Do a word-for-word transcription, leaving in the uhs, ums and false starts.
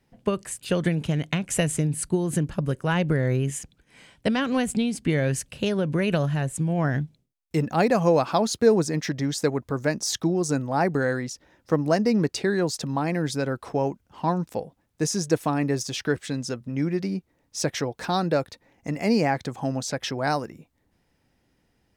books children can access in schools and public libraries. The Mountain West News Bureau's Kayla Bradel has more. In Idaho, a House bill was introduced that would prevent schools and libraries from lending materials to minors that are, quote, harmful. This is defined as descriptions of nudity, sexual conduct, and any act of homosexuality.